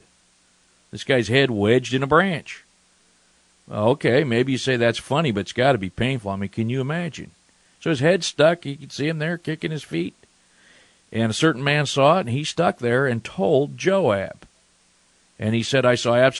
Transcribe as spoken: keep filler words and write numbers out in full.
This guy's head wedged in a branch. Okay, maybe you say that's funny, but it's got to be painful. I mean, can you imagine? So his head's stuck. You can see him there kicking his feet. And a certain man saw it, and he stuck there and told Joab. And he said, I saw absolutely